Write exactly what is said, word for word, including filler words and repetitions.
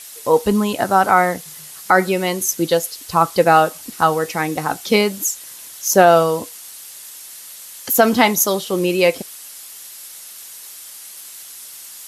openly about our arguments. We just talked about how we're trying to have kids. So sometimes social media can